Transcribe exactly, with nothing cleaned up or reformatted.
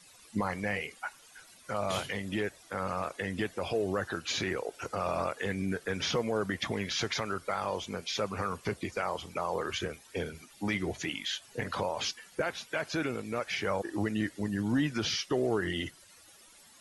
my name uh, and get uh, and get the whole record sealed uh, in in somewhere between six hundred thousand and seven hundred fifty thousand dollars in in legal fees and costs. That's that's it in a nutshell. When you when you read the story